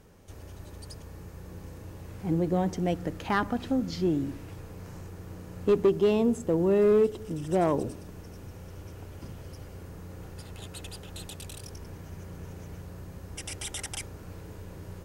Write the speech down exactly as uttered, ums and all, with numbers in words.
And we're going to make the capital G. It begins the word go.